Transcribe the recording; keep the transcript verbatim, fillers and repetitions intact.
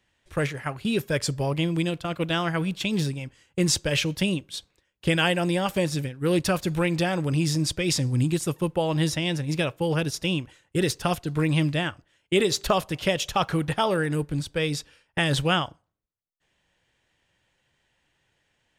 pressure, how he affects a ball game. We know Taco Dowler, how he changes the game in special teams. Ken Knight on the offensive end, really tough to bring down when he's in space, and when he gets the football in his hands and he's got a full head of steam, it is tough to bring him down. It is tough to catch Taco Dowler in open space as well.